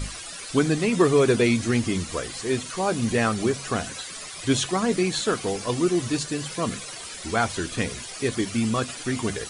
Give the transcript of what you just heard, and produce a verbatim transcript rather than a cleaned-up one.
When the neighborhood of a drinking place is trodden down with tracks, describe a circle a little distance from it to ascertain if it be much frequented.